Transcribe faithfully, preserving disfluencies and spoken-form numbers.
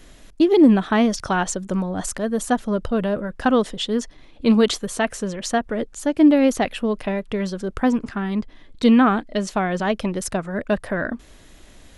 Even in the highest class of the mollusca, the cephalopoda or cuttlefishes, in which the sexes are separate, secondary sexual characters of the present kind do not, as far as I can discover, occur.